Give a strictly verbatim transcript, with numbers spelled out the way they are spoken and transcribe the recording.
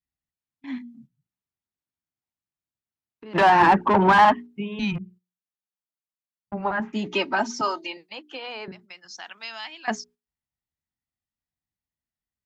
Pero, ah, ¿cómo así? ¿Cómo así? ¿Qué pasó? Tienes que desmenuzarme más el asunto.